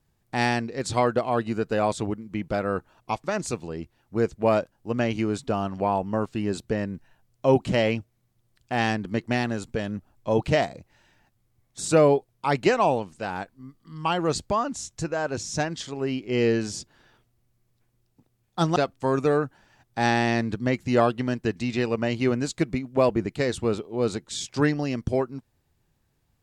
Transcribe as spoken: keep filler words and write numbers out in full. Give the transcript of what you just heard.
And it's hard to argue that they also wouldn't be better offensively with what LeMahieu has done, while Murphy has been okay and McMahon has been okay. So I get all of that. My response to that essentially is, unless I step further and make the argument that D J LeMahieu, and this could be well be the case, was was extremely important